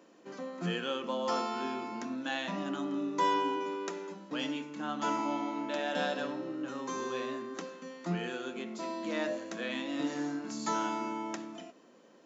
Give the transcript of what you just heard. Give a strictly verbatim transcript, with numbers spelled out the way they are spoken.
Little boy blue, man on the moon, when you coming home, Dad, I don't know when. We'll get together then, son.